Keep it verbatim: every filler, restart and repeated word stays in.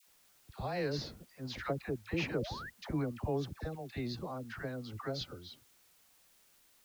Pius instructed bishops to impose penalties on transgressors.